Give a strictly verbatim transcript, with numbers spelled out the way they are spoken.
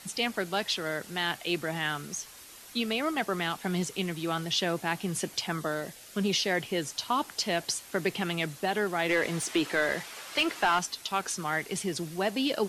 Stanford lecturer Matt Abrahams. You may remember Matt from his interview on the show back in September, when he shared his top tips for becoming a better writer and speaker. Think Fast, Talk Smart is his Webby